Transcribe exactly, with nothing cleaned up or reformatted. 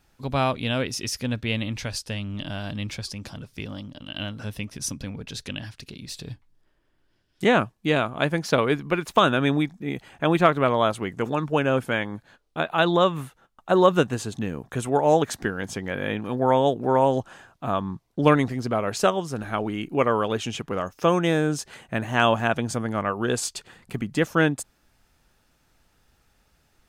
about. You know, it's it's going to be an interesting uh, an interesting kind of feeling, and, and I think it's something we're just going to have to get used to. Yeah, yeah, I think so. It, but it's fun. I mean, we and we talked about it last week. The one point oh thing. I, I love. I love that this is new because we're all experiencing it, and we're all we're all um, learning things about ourselves and how we what our relationship with our phone is, and how having something on our wrist can be different.